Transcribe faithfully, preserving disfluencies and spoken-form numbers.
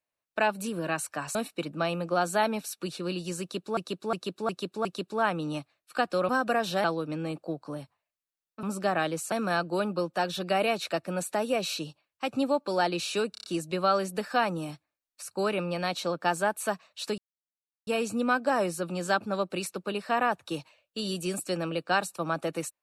Правдивый рассказ. Вновь перед моими глазами вспыхивали языки плаки плаки плаки плаки пламени, в котором воображали соломенные куклы. Сгорали сами, огонь был так же горяч, как и настоящий. От него пылали щеки и сбивалось дыхание. Вскоре мне начало казаться, что я изнемогаю из-за внезапного приступа лихорадки, и единственным лекарством от этой